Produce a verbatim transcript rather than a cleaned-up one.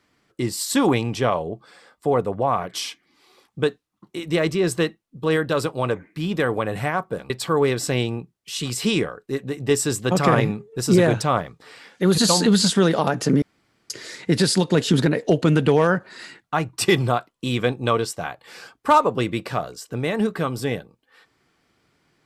is suing Joe for the watch. But the idea is that Blair doesn't want to be there when it happened. It's her way of saying she's here. This is the okay. time. This is yeah. a good time. It was just, it was just really odd to me. It just looked like she was going to open the door. I did not even notice that. Probably because the man who comes in